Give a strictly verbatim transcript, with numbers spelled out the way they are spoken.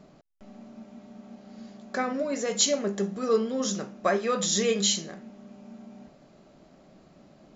Кому и зачем это было нужно, поет женщина.